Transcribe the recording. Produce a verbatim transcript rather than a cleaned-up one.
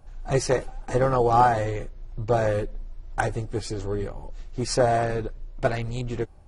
I say, I don't know why, but I think this is real. He said, but I need you to